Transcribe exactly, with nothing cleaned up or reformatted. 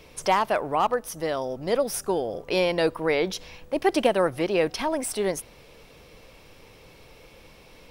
Staff at Robertsville Middle School in Oak Ridge, they put together a video telling students